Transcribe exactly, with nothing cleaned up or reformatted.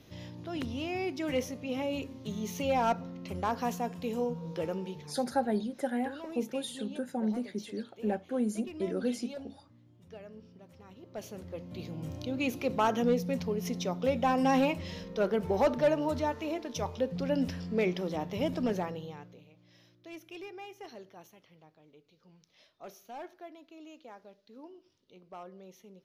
तो ये जो रेसिपी है इसे आप ठंडा खा सकते हो, गरम भी खा सकते हो। Son travail littéraire repose sur deux formes d'écriture, la poésie et le récit court. गरम रखना ही पसंद करती हूँ क्योंकि इसके बाद हमें इसमें थोड़ी सी चॉकलेट डालना है, तो अगर बहुत गर्म हो जाते हैं तो चॉकलेट तुरंत मेल्ट हो जाते हैं तो मज़ा नहीं आते हैं। तो इसके लिए मैं इसे हल्का सा ठंडा कर लेती हूँ और सर्व करने के लिए क्या करती हूँ, एक बाउल में इसे